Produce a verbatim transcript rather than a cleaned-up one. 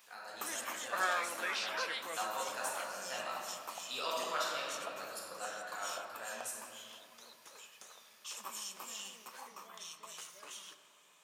na podcast na ten temat. I o tym właśnie jest pewna gospodarka Ukraińska.